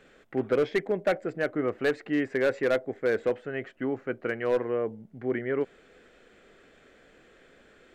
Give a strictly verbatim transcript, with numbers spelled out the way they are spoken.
Поддържаш ли контакт с някой в Левски? Сега Сираков е собственик, Стоилов е треньор, Боримиров.